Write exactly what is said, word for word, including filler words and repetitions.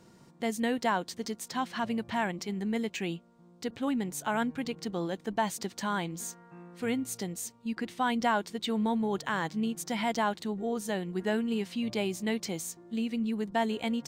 There's no doubt that it's tough having a parent in the military. Deployments are unpredictable at the best of times. For instance, you could find out that your mom or dad needs to head out to a war zone with only a few days' notice, leaving you with barely any